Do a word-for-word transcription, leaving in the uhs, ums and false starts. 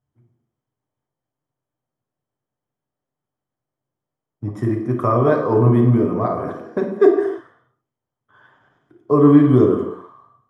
Nitelikli kahve, onu bilmiyorum abi. Onu bilmiyorum.